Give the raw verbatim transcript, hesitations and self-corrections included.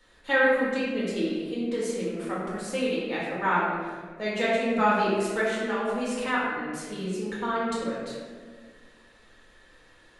Clerical dignity hinders him from proceeding at a run, though judging by the expression of his countenance he is inclined to it.